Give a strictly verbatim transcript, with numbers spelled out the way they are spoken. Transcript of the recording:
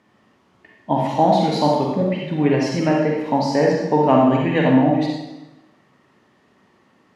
En France, le Centre Pompidou et la Cinémathèque française programment régulièrement du